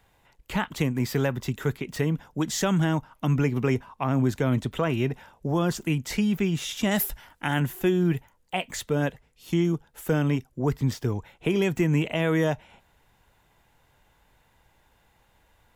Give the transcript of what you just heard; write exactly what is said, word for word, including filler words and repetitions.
Captain the celebrity cricket team, which somehow, unbelievably, I was going to play in, was the T V chef and food expert Hugh Fearnley-Whittingstall. He lived in the area.